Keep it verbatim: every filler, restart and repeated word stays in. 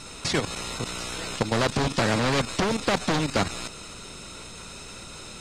Tomó la punta, ganó de punta a punta.